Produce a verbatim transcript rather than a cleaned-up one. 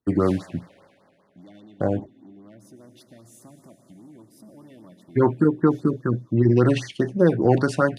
Görmüştüm. Yani Evet. üniversiteden çıkan startup gibi mi yoksa oraya mı açmak Yok yok yok yok. Yılların şirketi de orada sanki